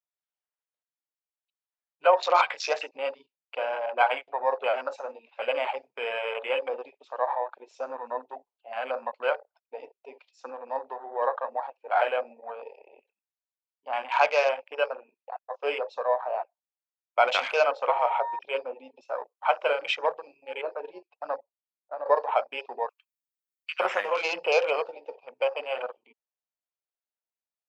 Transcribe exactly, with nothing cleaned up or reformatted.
لأ بصراحة كانت سياسة نادي، كلاعب برضه يعني مثلًا اللي خلّاني أحب ريال مدريد بصراحة هو كريستيانو رونالدو، يعني أنا لمّا طلعت لقيت كريستيانو رونالدو هو رقم واحد في العالم، ويعني حاجة كده من يعني خرافية بصراحة يعني، ده فعلشان ح كده أنا بصراحة حبيت ريال مدريد بسببه، حتى لمّا مشي برضه من ريال مدريد أنا أنا برضه حبيته برضه. أنت ده مثلًا حقيقي. قُل لي أنت إيه الرياضات اللي أنت بتحبها تانية غير دي؟